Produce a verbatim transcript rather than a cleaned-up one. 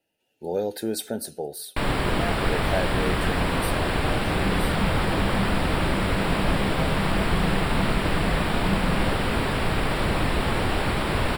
Loyal to his principles, Immaculate Cadre trained himself